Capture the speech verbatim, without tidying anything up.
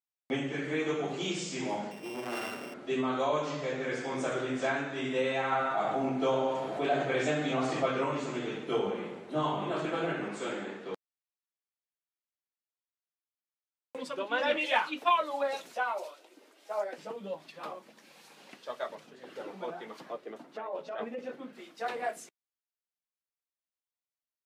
Mentre credo pochissimo in una demagogica e responsabilizzante idea, appunto, quella che per esempio i nostri padroni sono i lettori. No, i nostri padroni non sono i lettori. Domani i follower. Ciao. Ciao ragazzi, saluto. Ciao. Ciao capo, ci sentiamo. Ottima, ottima. Ciao, ciao, arrivederci a tutti. Ciao ragazzi.